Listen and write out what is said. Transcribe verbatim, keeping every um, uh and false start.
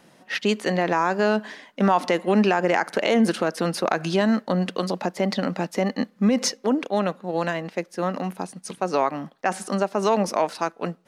stets in der Lage, immer auf der Grundlage der aktuellen Situation zu agieren und unsere Patientinnen und Patienten mit und ohne Corona-Infektion umfassend zu versorgen. Das ist unser Versorgungsauftrag und